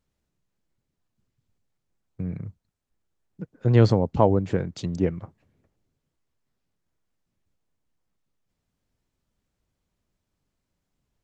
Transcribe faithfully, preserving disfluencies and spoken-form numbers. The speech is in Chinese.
嗯，那你有什么泡温泉的经验吗？